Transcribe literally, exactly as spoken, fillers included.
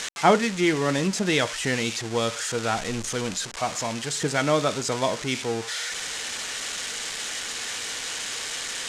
How did you run into the opportunity to work for that influencer platform? Just because I know that there's a lot of people